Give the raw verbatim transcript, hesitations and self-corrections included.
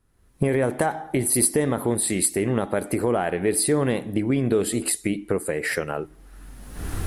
In realtà il sistema consiste in una particolare versione di Windows X P Professional.